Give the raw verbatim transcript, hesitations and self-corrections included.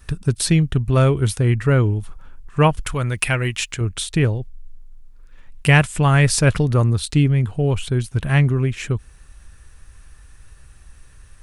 that seemed to blow as they drove dropped when the carriage stood still. Gadflies settled on the steaming horses that angrily shook.